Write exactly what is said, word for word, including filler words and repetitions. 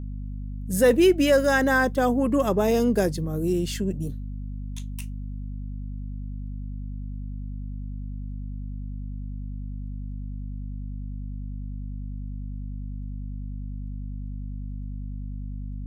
Zabibiyar rana ta hudo a bayan gajimare shuɗi.